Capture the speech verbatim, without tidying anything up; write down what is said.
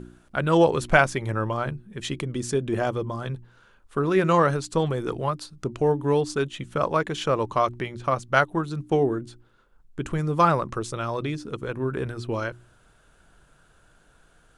I know what was passing in her mind, if she can be said to have a mind, for Leonora has told me that once the poor girl said she felt like a shuttlecock being tossed backwards and forwards between the violent personalities of Edward and his wife.